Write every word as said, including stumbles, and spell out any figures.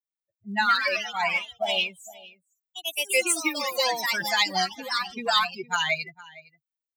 not a quiet place. It's too full for silence, too occupied.